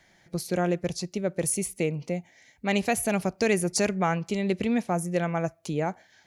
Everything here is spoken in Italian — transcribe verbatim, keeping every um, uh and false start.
posturale percettiva persistente manifestano fattori esacerbanti nelle prime fasi della malattia,